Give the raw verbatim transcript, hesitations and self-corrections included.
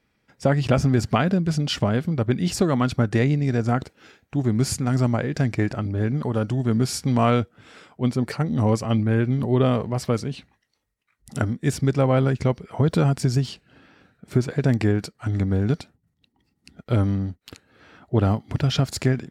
Sage ich, lassen wir es beide ein bisschen schweifen. Da bin ich sogar manchmal derjenige, der sagt, du, wir müssten langsam mal Elterngeld anmelden oder du, wir müssten mal uns im Krankenhaus anmelden oder was weiß ich. Ähm, ist mittlerweile, ich glaube, heute hat sie sich fürs Elterngeld angemeldet. Ähm, oder Mutterschaftsgeld,